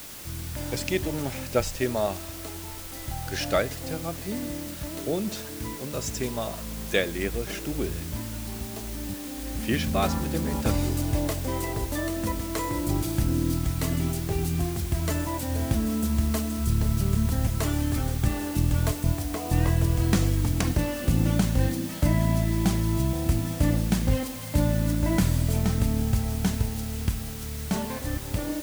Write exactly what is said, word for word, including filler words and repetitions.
Es geht um das Thema Gestalttherapie und um das Thema der leere Stuhl. Viel Spaß mit dem Interview.